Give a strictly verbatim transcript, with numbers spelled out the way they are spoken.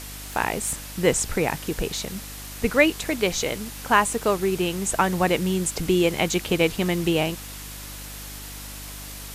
this preoccupation. The great tradition, classical readings on what it means to be an educated human being,